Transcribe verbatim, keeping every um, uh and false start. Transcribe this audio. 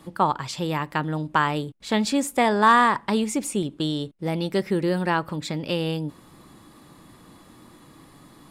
ก่ออาชญากรรมลงไปฉันชื่อสเตลล่าอายุสิบสี่ปีและนี่ก็คือเรื่องราวของฉันเอง